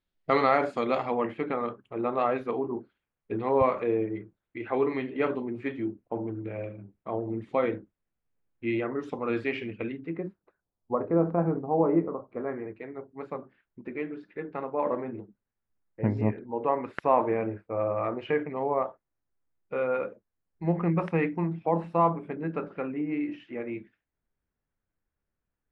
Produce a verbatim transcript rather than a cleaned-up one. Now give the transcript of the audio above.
أيوه أنا عارف، لأ هو الفكرة اللي أنا عايز أقوله إن هو آآ بيحوّلوا من ياخدوا من فيديو أو من أو من file يعملوا summarization يخلّيه text وبعد كده سهل إن هو يقرا الكلام، يعني كإنّك مثلًا أنت جايب له script أنا باقرا منّه، فاهمني؟ بالضبط. الموضوع مش صعب يعني، فأنا شايف إن هو آآ ممكن بس هيكون الحوار صعب في إن أنت تخلّيه ش يعني